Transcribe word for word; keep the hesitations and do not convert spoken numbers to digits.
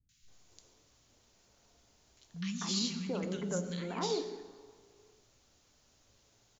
А еще анекдот знаешь?